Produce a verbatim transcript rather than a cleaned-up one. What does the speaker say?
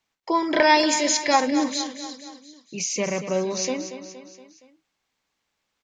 con raíces carnosas y se reproducen